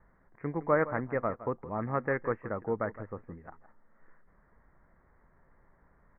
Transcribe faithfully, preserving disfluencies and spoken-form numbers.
중국과의 관계가 곧 완화될 것이라고 밝혔었습니다.